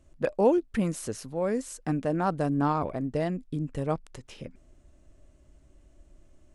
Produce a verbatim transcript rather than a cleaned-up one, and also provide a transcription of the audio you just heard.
the old prince's voice and another now and then interrupted him.